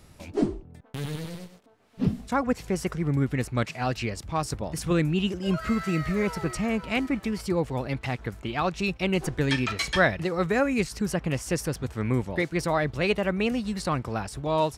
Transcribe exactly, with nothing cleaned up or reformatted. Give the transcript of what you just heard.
Start with physically removing as much algae as possible. This will immediately improve the appearance of the tank and reduce the overall impact of the algae and its ability to spread. There are various tools that can assist us with removal. Scrapers are a blade that are mainly used on glass walls,